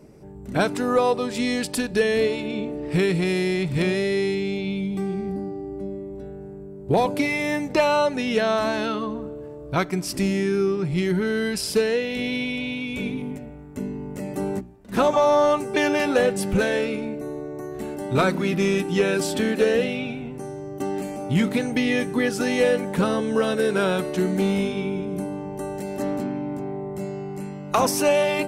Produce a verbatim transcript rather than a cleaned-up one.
After all those years today, hey, hey, hey, walking down the aisle, I can still hear her say, come on, Billy, let's play like we did yesterday. You can be a grizzly and come running after me. I'll say,